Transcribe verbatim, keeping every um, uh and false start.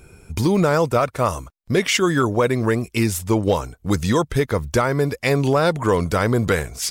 Blue Nile dot com. Make sure your wedding ring is the one with your pick of diamond and lab-grown diamond bands.